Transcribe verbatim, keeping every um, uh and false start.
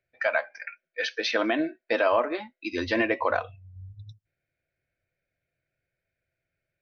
de caràcter, especialment per a orgue i del gènere coral.